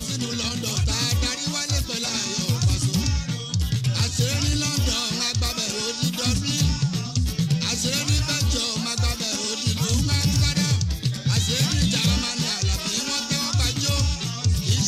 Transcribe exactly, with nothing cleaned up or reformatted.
sínú London tá a darí wálé pẹ̀lú ayọ̀ Paso. àṣírí ní London agbábẹ̀ òdi Dublin. àṣírí ní Belgium agbábẹ̀ òdi lùmẹ́ńkádà. àṣírí ní Germany Àlàbí wọ́n tẹ́wọ́ gbàjọ́.